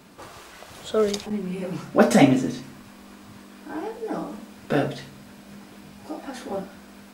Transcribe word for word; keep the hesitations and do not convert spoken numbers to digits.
Sorry. What time is it? I don't know. About? Quarter past one.